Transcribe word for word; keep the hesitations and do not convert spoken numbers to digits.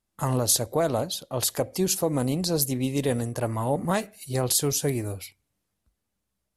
En les seqüeles, els captius femenins es dividiren entre Mahoma i els seus seguidors.